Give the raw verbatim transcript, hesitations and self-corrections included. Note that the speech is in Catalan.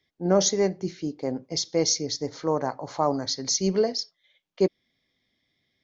No s'identifiquen espècies de flora o fauna sensibles que